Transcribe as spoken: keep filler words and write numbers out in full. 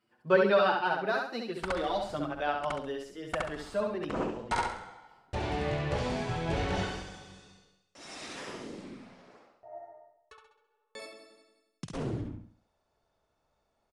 But, you know, I, I, what I think is really awesome about all of this is that there's so many people here.